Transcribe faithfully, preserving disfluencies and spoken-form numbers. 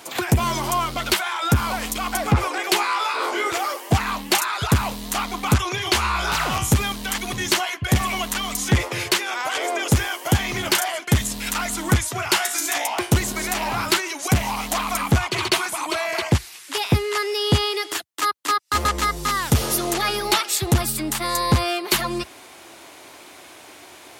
Mama hard, about to foul out. Pop a bottle, nigga, wild out. You know, wild, wild out. Pop a bottle, nigga, wild out. Slim thuggin' with these Ray-Bans on my dunk shit. Champagne, still champagne in a bad bitch. Ice a wrist with an ice in that. Bitch, but that I leave you wet. Wild out, black in the pussy wet. Getting money ain't a so why you watching, wasting time? Tell me.